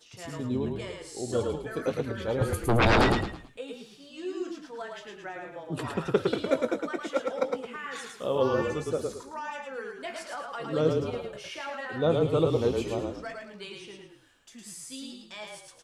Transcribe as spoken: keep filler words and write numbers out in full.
A huge collection of Dragon Ball. The collection only has five subscribers. Next up, I'd like to give a shout out to a recommendation to C S